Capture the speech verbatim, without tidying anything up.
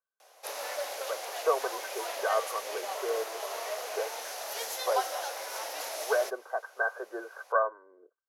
Like, so many fake jobs on LinkedIn, just, like, random text messages from